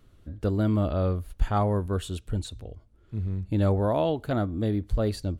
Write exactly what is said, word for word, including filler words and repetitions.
dilemma of power versus principle. Mm-hmm. You know, we're all kind of maybe placed in a